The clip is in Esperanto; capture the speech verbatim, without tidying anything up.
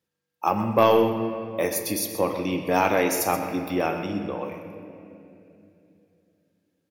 Ambaŭ estis por li veraj samidealinoj.